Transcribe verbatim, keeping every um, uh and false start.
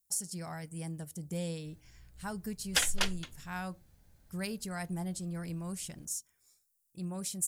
you are at the end of the day, how good you sleep, how great you are at managing your emotions. Emotions